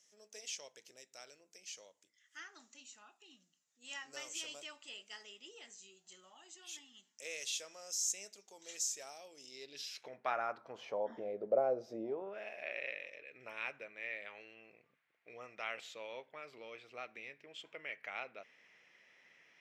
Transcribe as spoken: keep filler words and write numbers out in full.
Não tem shopping. Aqui na Itália não tem shopping. Ah, não tem shopping? E a, não, mas chama... e aí tem o quê? Galerias de, de loja ou nem? É, chama centro comercial e eles, comparado com o shopping aí do Brasil, é nada, né? É um, um andar só com as lojas lá dentro e um supermercado.